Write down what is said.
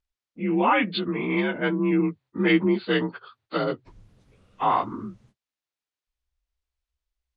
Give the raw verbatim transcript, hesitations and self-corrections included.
you lied to me and you made me think that, um,